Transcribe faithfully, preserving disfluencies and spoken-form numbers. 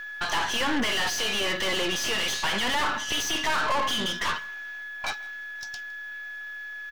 Adaptación de la serie de televisión española Física o Química.